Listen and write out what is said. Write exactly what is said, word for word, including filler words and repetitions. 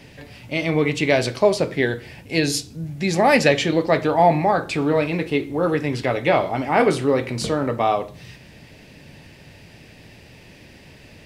and we'll get you guys a close-up here, is these lines actually look like they're all marked to really indicate where everything's got to go. I mean, I was really concerned about